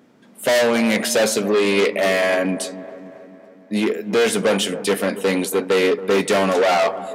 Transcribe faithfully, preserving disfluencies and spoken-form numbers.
following excessively, and the, there's a bunch of different things that they, they don't allow.